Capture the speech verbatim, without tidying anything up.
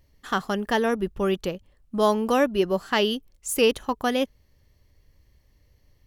শাসনকালৰ বিপৰীতে বংগৰ ব্যৱসায়ী শেঠসকলে